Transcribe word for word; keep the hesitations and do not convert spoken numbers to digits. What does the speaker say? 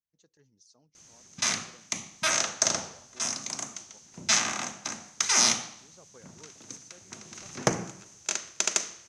a transmissão de notas. Os apoiadores recebem